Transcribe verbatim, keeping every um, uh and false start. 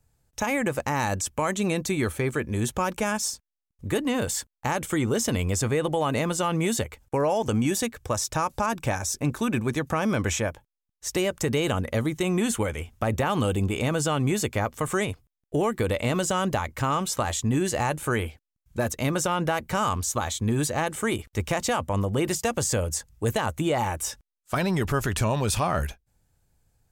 Tired of ads barging into your favorite news podcasts? Good news. Ad-free listening is available on Amazon Music for all the music plus top podcasts included with your Prime membership. Stay up to date on everything newsworthy by downloading the Amazon Music app for free or go to amazon.com slash news ad free. That's amazon.com slash news ad free to catch up on the latest episodes without the ads. Finding your perfect home was hard,